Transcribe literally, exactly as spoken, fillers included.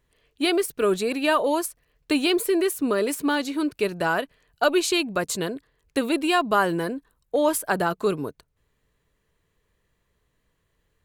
ییٚمِس پروجیریا اوس تہٕ ییٚمۍ سٕنٛدِس مٲلِس ماجہِ ہُنٛد کِردار ابھیشیک بچنَن تہٕ ودیا بالنَن اوس ادا کوٚرمُت۔